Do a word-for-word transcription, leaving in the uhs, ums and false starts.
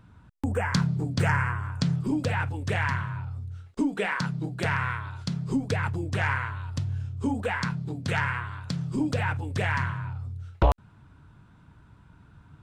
Hooga booga, hooga booga, hooga booga, hooga booga, hooga booga, hooga booga.